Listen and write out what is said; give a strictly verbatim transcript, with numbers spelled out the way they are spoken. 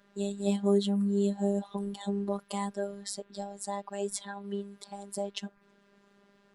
爺爺好鍾意去紅磡獲嘉道食油炸鬼炒麵艇仔粥